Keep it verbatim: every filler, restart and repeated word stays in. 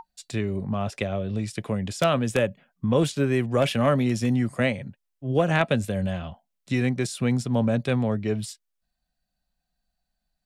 to Moscow, at least according to some, is that most of the Russian army is in Ukraine. What happens there now? Do you think this swings the momentum or gives